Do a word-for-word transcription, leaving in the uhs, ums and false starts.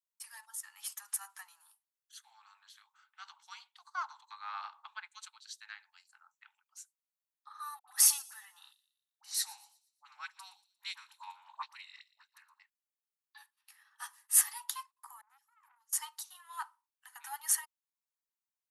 違いますよね、一つあたりに。そうなんですよ。あとポイントカードとかがあんまりごちゃごちゃしてないのがいいかなって思います。ああ、もうシンプルに。そう。あの割とリールとかはもうアプリでやってるので。うん。あ、それ結構日本も最近はなんか導入され